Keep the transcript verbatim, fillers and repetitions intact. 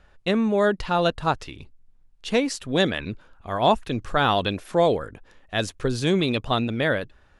Immortalitati. Chaste women are often proud and froward, as presuming upon the merit